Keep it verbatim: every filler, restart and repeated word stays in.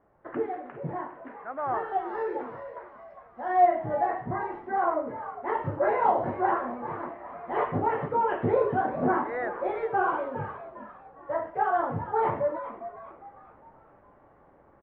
Come on. Hallelujah. Hey, so that's pretty strong. That's real strong. That's what's going to keep us. Yes. Anybody that's got a weapon